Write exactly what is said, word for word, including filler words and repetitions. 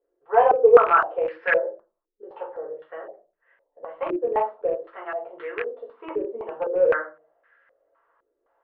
Bread of the Wilmot case, sir, Mister Furter said. And I think the next best thing I can do is to see the scene of the murder.